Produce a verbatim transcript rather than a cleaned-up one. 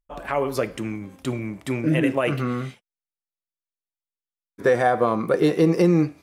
how it was like doom, doom, doom, mm-hmm, and it like mm-hmm. they have um in in